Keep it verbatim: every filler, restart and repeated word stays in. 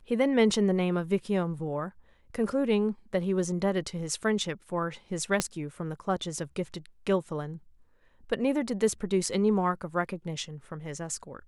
He then mentioned the name of Vicquion Vor, concluding that he was indebted to his friendship for his rescue from the clutches of gifted Gilfillan, but neither did this produce any mark of recognition from his escort.